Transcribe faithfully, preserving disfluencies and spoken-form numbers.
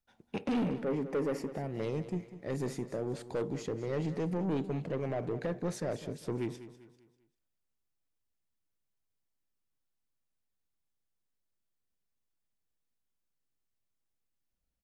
Pra gente exercitar a mente, exercitar os códigos também, a gente evolui como programador. O que é que você acha sobre isso?